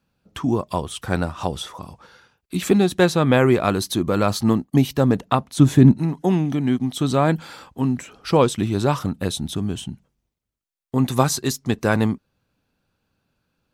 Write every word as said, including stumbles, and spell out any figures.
Tour aus keine Hausfrau. Ich finde es besser, Mary alles zu überlassen und mich damit abzufinden, ungenügend zu sein und scheußliche Sachen essen zu müssen. »Und was ist mit deinem